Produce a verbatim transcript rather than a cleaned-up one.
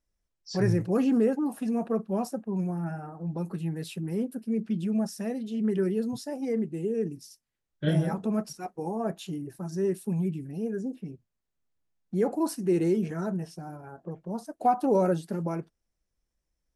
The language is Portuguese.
Por sim. exemplo, hoje mesmo eu fiz uma proposta para uma, um banco de investimento que me pediu uma série de melhorias no C R M deles, é, Aham, automatizar bot, fazer funil de vendas, enfim. E eu considerei já nessa proposta quatro horas de trabalho